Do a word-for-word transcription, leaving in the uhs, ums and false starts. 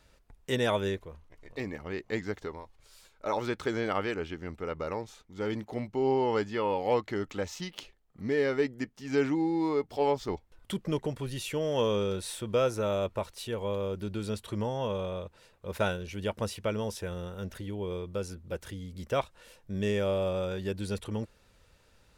Énervé, quoi. Énervé, exactement. Alors, vous êtes très énervé, là, j'ai vu un peu la balance. Vous avez une compo, on va dire, rock classique, mais avec des petits ajouts provençaux. Toutes nos compositions euh, se basent à partir euh, de deux instruments. Euh, enfin, je veux dire, principalement, c'est un, un trio euh, basse, batterie, guitare. Mais euh, il y a deux instruments.